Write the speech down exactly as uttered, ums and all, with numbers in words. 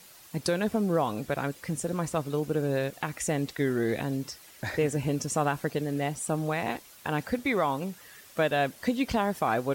I don't know if I'm wrong, but I would consider myself a little bit of an accent guru, and there's a hint of South African in there somewhere. And I could be wrong, but uh, could you clarify what